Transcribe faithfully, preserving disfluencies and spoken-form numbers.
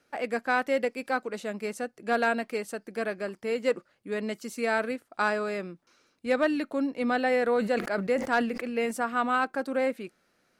Egaa kaatee daqiiqaa kudha shan keessatti galaana keessatti garagaltee jedhu U N H C R f I O M. Yaballi kun imala yeroo jalqabdeetti haalli qilleensaa hamaa akka turee fi